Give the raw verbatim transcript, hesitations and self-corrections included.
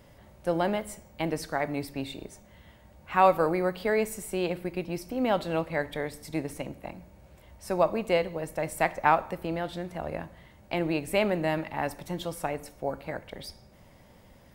delimit and describe new species. However, we were curious to see if we could use female genital characters to do the same thing. So what we did was dissect out the female genitalia, and we examined them as potential sites for characters.